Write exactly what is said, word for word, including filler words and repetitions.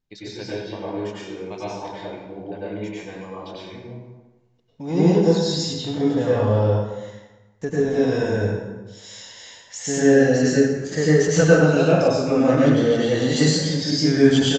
Qu'est-ce que ça te dit par là? Tu veux pas rentrer avec mon groupe d'amis, tu viens me ranger avec nous? Oui, pas de souci, tu peux faire euh, cette, euh, c'est- c'est- c'est- cette abandon-là parce que moi-même, j'ai j'ai- j'ai ce souci de